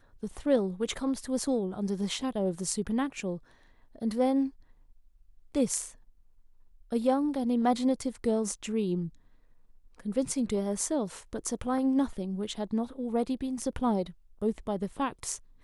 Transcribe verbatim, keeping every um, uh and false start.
the thrill which comes to us all under the shadow of the supernatural, and then this, a young and imaginative girl's dream, convincing to herself, but supplying nothing which had not already been supplied both by the facts